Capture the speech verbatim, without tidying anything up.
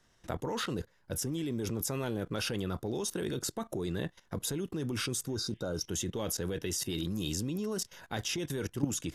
Опрошенных оценили межнациональные отношения на полуострове как спокойное, абсолютное большинство считают, что ситуация в этой сфере не изменилась, а четверть русских